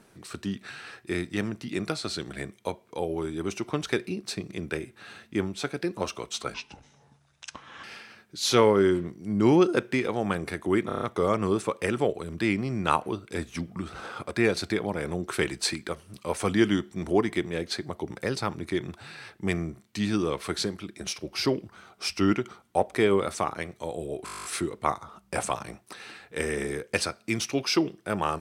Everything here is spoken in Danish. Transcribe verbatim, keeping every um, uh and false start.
Fordi øh, jamen, de ændrer sig simpelthen. Og, og øh, hvis du kun skal én ting en dag, jamen, så kan den også godt stresse dig. Så øh, noget af der, hvor man kan gå ind og gøre noget for alvor, jamen, det er inde i navet af hjulet. Og det er altså der, hvor der er nogle kvaliteter. Og for lige at løbe dem hurtigt igennem, jeg har ikke tænkt mig at gå dem alle sammen igennem, men de hedder for eksempel instruktion, støtte, opgaveerfaring og overførbar erfaring. Øh, altså instruktion er meget